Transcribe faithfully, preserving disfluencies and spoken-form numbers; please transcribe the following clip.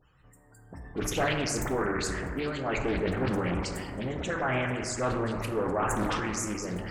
With Chinese supporters feeling like they've been hoodwinked, and Inter Miami struggling through a rocky preseason,